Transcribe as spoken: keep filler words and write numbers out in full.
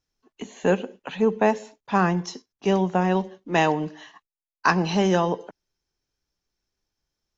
Uthr rhywbeth paent gulddail mewn angheuol rhagddo.